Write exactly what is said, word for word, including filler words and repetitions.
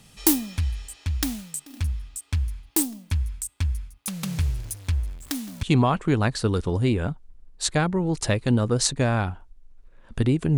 You might relax a little here. Scarborough will take another cigar. But even